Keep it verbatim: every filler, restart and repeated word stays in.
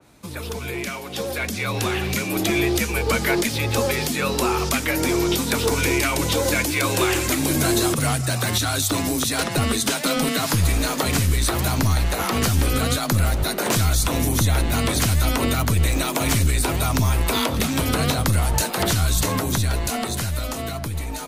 В школе я учился делать, мы мутили темы, пока ты сидел без дела. Пока ты учился в школе, я учился делать. Так мы братья, брат, это часть снова взята. Без брата, будто быть на войне без автомата. Так мы братья, брат, это часть снова взята. Без брата, будто быть на войне без автомата. Так мы братья, брат, это часть снова взята.